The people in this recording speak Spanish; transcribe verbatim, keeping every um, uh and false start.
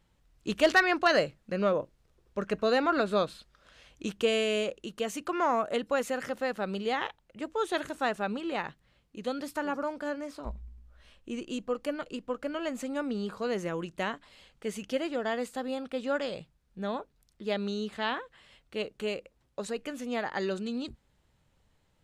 Y que él también puede, de nuevo, porque podemos los dos. Y que, y que así como él puede ser jefe de familia, yo puedo ser jefa de familia. ¿Y dónde está la bronca en eso? ¿Y, y, por qué no, ¿Y por qué no le enseño a mi hijo desde ahorita que si quiere llorar está bien que llore, ¿no? Y a mi hija, que, que o sea, hay que enseñar a los niñitos